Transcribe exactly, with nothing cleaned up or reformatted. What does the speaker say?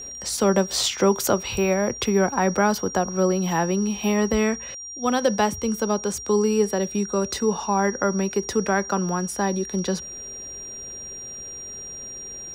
sort of strokes of hair to your eyebrows without really having hair there. One of the best things about the spoolie is that if you go too hard or make it too dark on one side, you can just